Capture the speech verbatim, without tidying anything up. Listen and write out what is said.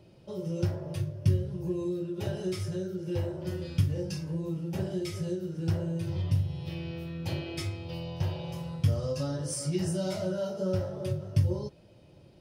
Ben gurbet elde, ben gurbet elde. Dağlar siz arada